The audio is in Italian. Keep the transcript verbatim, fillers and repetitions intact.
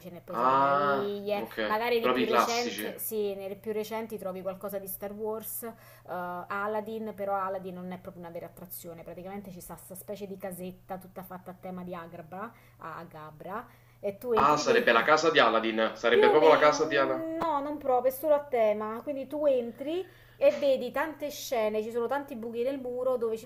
ce n'è poi ah, meraviglie, okay. magari nei più, recenti, sì, nelle più recenti trovi qualcosa di Star Wars, uh, Aladdin, però Aladdin non è proprio una vera attrazione, praticamente ci sta questa specie di casetta tutta fatta a tema di Agrabah, Agabra, e tu ah, sarebbe dentro... la casa di Aladdin, sarebbe proprio meno, la casa di Aladdin. No, non proprio, è solo a tema, quindi tu entri e vedi tante scene, ci sono tanti buchi nel muro dove ci